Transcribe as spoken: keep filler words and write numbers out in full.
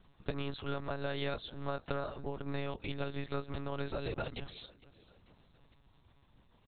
Península Malaya, Sumatra, Borneo y las islas menores aledañas.